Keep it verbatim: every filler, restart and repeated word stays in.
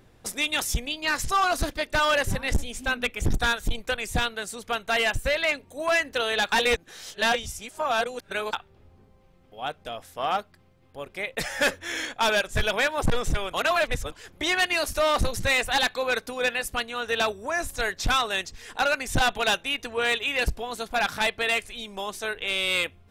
Niños y niñas, todos los espectadores en este instante que se están sintonizando en sus pantallas el encuentro de la la Isifaru. What the fuck? ¿Por qué? A ver, se los vemos en un segundo. Oh, no, bienvenidos todos a ustedes a la cobertura en español de la Western Challenge, organizada por la D dos L y de sponsors para HyperX y Monster eh